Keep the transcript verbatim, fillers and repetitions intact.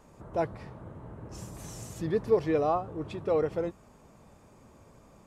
tak si vytvořila určitou referenci.